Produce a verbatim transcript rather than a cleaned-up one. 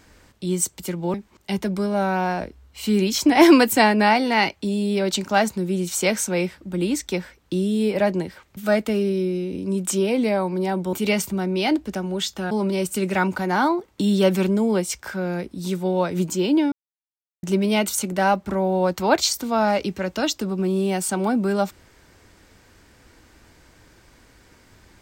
из Петербурга. Это было феерично, эмоционально и очень классно увидеть всех своих близких и родных. В этой неделе у меня был интересный момент, потому что у меня есть телеграм-канал, и я вернулась к его ведению. Для меня это всегда про творчество и про то, чтобы мне самой было